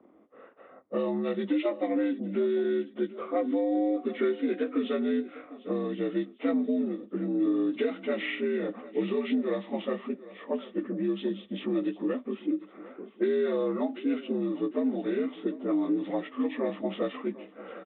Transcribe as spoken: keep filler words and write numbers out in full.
Euh, on avait déjà parlé de, des travaux que tu avais fait il y a quelques années. Euh, il y avait Cameroun, une guerre cachée aux origines de la France-Afrique. Je crois que c'était publié aux éditions La Découverte aussi. Et euh, L'Empire qui ne veut pas mourir, c'était un ouvrage toujours sur la France-Afrique.